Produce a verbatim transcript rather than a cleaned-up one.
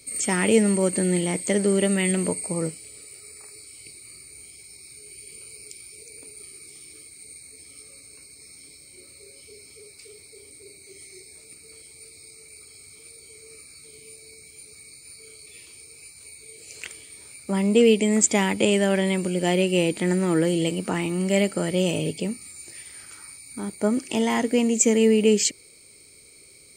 ചാടിയൊന്നും പോകത്തൊന്നുമില്ല, എത്ര ദൂരം വേണം പൊക്കോളും. വണ്ടി വീട്ടിൽ നിന്ന് സ്റ്റാർട്ട് ചെയ്ത ഉടനെ പുള്ളിക്കാരിയെ കയറ്റണം എന്നുള്ളൂ, ഇല്ലെങ്കിൽ ഭയങ്കര കുരയായിരിക്കും. അപ്പം എല്ലാവർക്കും എൻ്റെ ഈ ചെറിയ വീഡിയോ ഇഷ്ടം